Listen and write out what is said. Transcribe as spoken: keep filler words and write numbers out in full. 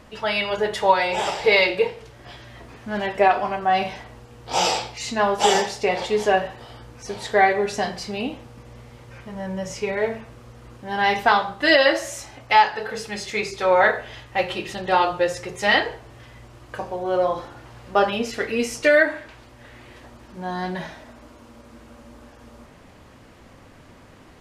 playing with a toy, a pig. And then I've got one of my Schnauzer statues a subscriber sent to me. And then this here. And then I found this at the Christmas tree store. I keep some dog biscuits in. A couple little bunnies for Easter. And then